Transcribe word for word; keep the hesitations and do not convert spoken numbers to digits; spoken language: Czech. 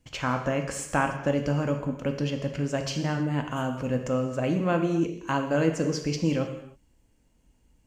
začátek, start tady toho roku, protože teprve začínáme a bude to zajímavý a velice úspěšný rok.